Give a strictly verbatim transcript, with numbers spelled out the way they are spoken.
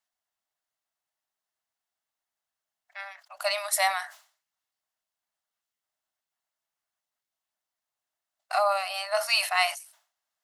مم. وكريم أسامة. اه يعني لطيف عادي.